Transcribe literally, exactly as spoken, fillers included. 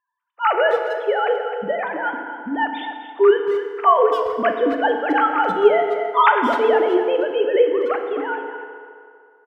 அவர் தியான், தரணா, லக்ஷ், குல், கௌல் மற்றும் கல்பனா ஆகிய ஆறு வகையான இசை வகைகளை உருவாக்கினார்.